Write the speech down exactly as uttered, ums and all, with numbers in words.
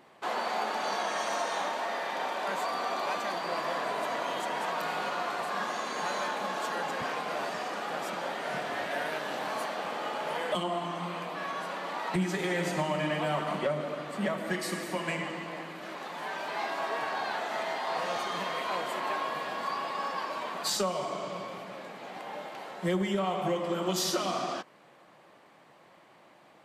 Um, these ears going in and out. Y'all, y'all fix them for me. So, here we are, Brooklyn. What's up?